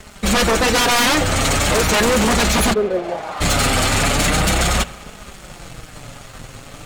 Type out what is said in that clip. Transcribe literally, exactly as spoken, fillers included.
होता जा रहा है और सर्विस बहुत अच्छे से मिल रही है।